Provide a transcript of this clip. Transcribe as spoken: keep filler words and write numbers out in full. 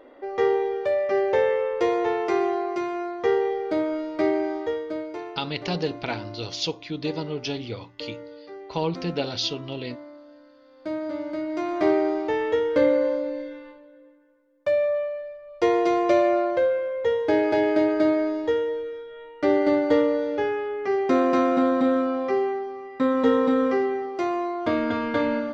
A metà del pranzo socchiudevano già gli occhi, colte dalla sonnolenza.